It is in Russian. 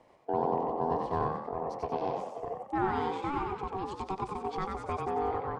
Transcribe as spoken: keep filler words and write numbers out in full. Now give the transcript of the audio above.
Скорее, ну и еще, что мне что-то совершенно связанное работой.